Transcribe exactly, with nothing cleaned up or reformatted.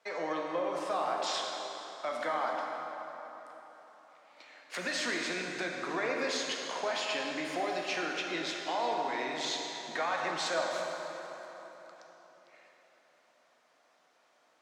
or low thoughts of God. For this reason, the gravest question before the church is always God himself.